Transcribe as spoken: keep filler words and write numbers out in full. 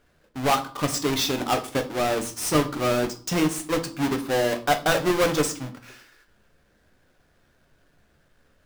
rock crustacean outfit was so good. Taste looked beautiful. Everyone just